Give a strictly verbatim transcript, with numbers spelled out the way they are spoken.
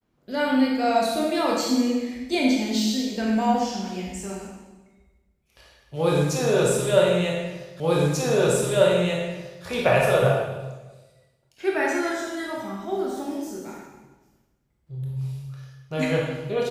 让那个孙妙清殿前适宜的猫是什么颜色？我的这个寺庙应该，我的这个寺庙应该黑白色的。黑白色的是那个皇后的松子吧？嗯，那个因为